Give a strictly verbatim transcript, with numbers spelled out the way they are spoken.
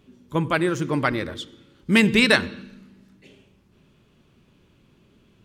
compañeros y compañeras. Mentira.